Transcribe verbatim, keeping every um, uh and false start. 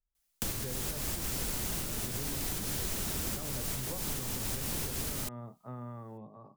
Là, on a pu voir que dans notre famille, il y avait un, un, un,